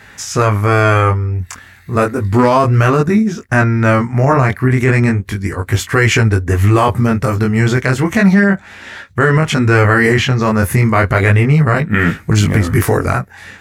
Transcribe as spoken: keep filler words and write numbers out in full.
of um, like the broad melodies and uh, more like really getting into the orchestration, the development of the music, as we can hear very much in the variations on the theme by Paganini, right? Mm, Which is yeah. before that.